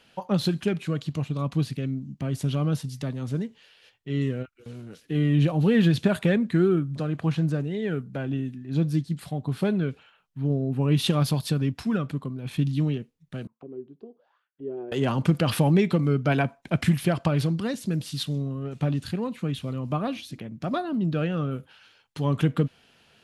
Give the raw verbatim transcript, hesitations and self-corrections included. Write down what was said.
Un seul club, tu vois, qui porte le drapeau, c'est quand même Paris Saint-Germain ces dix dernières années. Et, euh, et j'ai- en vrai, j'espère quand même que dans les prochaines années, euh, bah, les, les autres équipes francophones euh, vont, vont réussir à sortir des poules, un peu comme l'a fait Lyon il y a pas, pas mal de temps, et à, et à un peu performer comme euh, bah, l'a- a pu le faire par exemple Brest, même s'ils sont euh, pas allés très loin, tu vois, ils sont allés en barrage, c'est quand même pas mal, hein, mine de rien, euh, pour un club comme.